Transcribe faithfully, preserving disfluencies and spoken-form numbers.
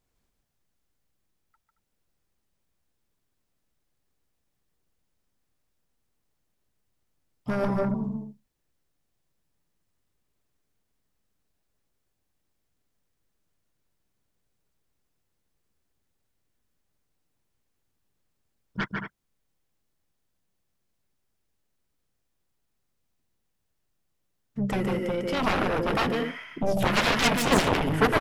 嗯，对对对，这样的话，我觉得你主要是看自己，如果